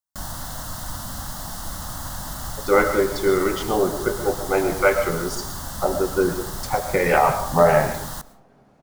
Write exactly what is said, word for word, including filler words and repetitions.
directly to original equipment manufacturers under the Takaya brand.